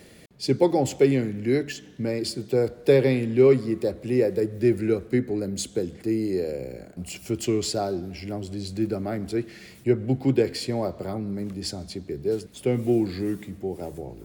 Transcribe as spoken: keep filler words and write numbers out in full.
C'est pas qu'on se paye un luxe, mais ce terrain-là, il est appelé à être développé pour la municipalité euh, du futur salle. Je lance des idées de même, tu sais. Il y a beaucoup d'actions à prendre, même des sentiers pédestres. C'est un beau jeu qu'il pourrait avoir, là.